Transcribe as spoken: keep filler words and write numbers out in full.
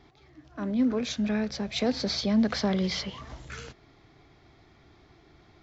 а мне больше нравится общаться с яндекс алисой